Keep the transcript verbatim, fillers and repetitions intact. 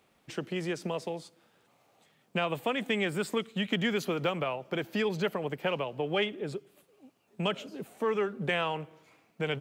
trapezius muscles. Now, the funny thing is, this look, you could do this with a dumbbell, but it feels different with a kettlebell. The weight is much further down than a